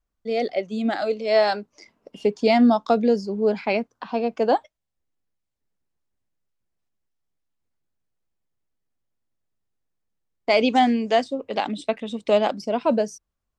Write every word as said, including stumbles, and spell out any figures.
اللي هي القديمة أوي، اللي هي فتيان ما قبل الظهور، حاجات حاجة كده. تقريبا ده شو لا مش فاكرة شفته ولا لا بصراحة، بس